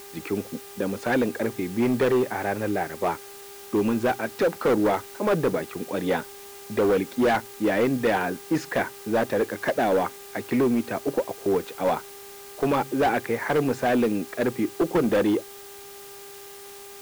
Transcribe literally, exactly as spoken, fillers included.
jikinku da misalin karfe biyun dare a ranar Laraba, domin za a tafka ruwa kamar da bakin ƙwarya da walƙiya, yayin da iska za ta rika kadawa a kilomita uku a kowace awa, kuma za a kai har misalin karfe ukun dare